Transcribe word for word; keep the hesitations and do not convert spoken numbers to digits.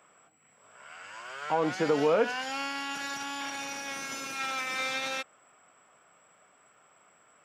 onto the wood.